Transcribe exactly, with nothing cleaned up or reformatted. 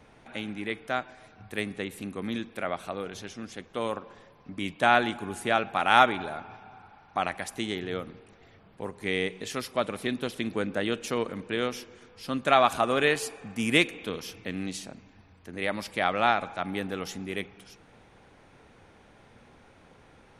e indirecta treinta y cinco mil trabajadores. Es un sector vital y crucial para Ávila, para Castilla y León, porque esos cuatrocientos cincuenta y ocho empleos son trabajadores directos en Nissan. Tendríamos que hablar también de los indirectos.